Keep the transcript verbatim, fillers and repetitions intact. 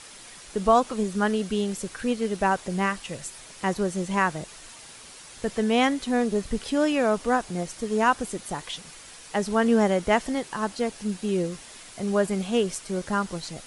the bulk of his money being secreted about the mattress, as was his habit. But the man turned with peculiar abruptness to the opposite section, as one who had a definite object in view and was in haste to accomplish it.